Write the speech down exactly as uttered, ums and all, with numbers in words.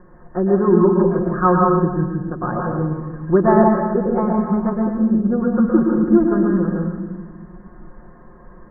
a little look at how this business is surviving and whether it has actually yielded some fruit. Here's one of